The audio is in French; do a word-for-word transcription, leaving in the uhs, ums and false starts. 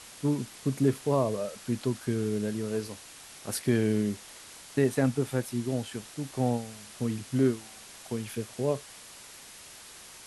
tout- toutes les fois bah, plutôt que la livraison. Parce que c'est c'est un peu fatigant, surtout quand, quand il pleut ou quand il fait froid.